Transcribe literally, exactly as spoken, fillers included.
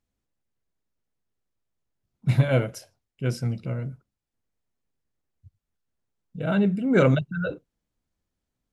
Evet, kesinlikle öyle. Yani bilmiyorum.